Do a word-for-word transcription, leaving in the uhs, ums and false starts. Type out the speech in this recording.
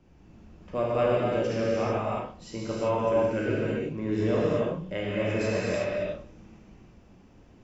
Tua Phan Industrial Park, Singapore Philatelic Museum, and Raffles Hotel.